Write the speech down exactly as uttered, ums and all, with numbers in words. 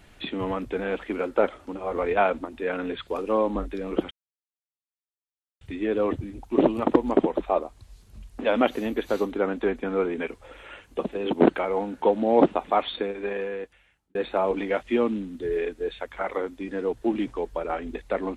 mantener Gibraltar, una barbaridad. Mantenían el escuadrón, mantenían los astilleros, incluso de una forma forzada. Y además tenían que estar continuamente metiendo dinero. Entonces buscaron cómo zafarse de, de esa obligación de, de sacar dinero público para inyectarlo en